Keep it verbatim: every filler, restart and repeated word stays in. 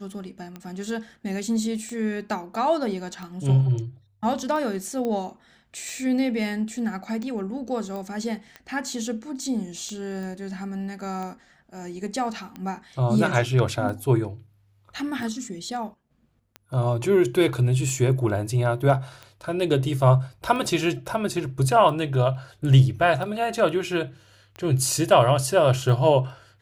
说做礼拜嘛，反正就是每个星期去祷告的一个场所。嗯然后直到有一次我去那边去拿快递，我路过之后发现它其实不仅是就是他们那个呃一个教堂吧，哦，那也还是有啥作用？他们还是学校。哦，就是对，可能去学古兰经啊，对啊，他那个地方，他们其实他们其实不叫那个礼拜，他们应该叫就是这种祈祷，然后祈祷的时候